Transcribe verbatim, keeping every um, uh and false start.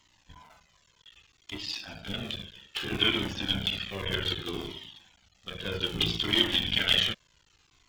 This happened two hundred seventy-four years ago, but as the mystery of incarnation